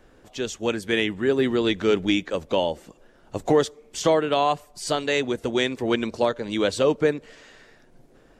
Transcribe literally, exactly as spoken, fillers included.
Just what has been a really, really good week of golf. Of course, started off Sunday with the win for Wyndham Clark in the U S Open.